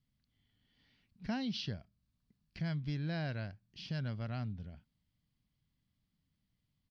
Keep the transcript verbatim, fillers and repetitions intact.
Kanske kan vi lära känna varandra.